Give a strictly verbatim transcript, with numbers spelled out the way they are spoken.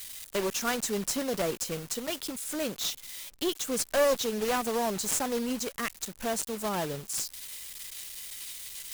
They were trying to intimidate him, to make him flinch. Each was urging the other on to some immediate act of personal violence.